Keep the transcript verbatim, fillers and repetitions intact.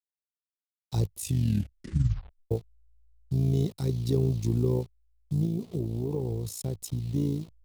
àti ìbọ̀ ni a jẹun jùlọ ní òwúrọ̀ Sátidé.